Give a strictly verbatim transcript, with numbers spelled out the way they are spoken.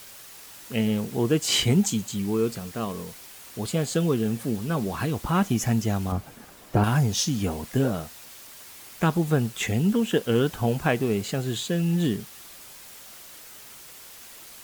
诶，我的前几集我有讲到了，我现在身为人父，那我还有 party 参加吗？答案是有的，大部分全都是儿童派对，像是生日。